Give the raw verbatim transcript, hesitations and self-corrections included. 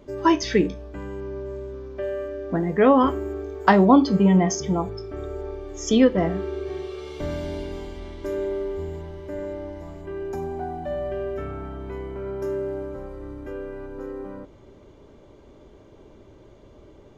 quite freely. When I grow up, I want to be an astronaut. See you there.